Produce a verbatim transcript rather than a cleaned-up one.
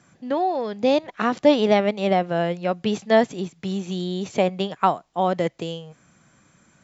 no then after eleven eleven your business is busy sending out all the thing